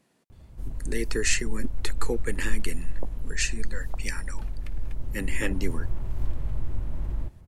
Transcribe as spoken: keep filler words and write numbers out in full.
Later she went to Copenhagen, where she learned piano and handiwork.